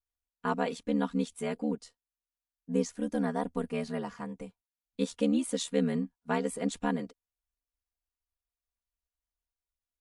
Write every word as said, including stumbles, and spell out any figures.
Aber ich bin noch nicht sehr gut. Disfruto nadar porque es relajante. Ich genieße Schwimmen, weil es entspannend ist.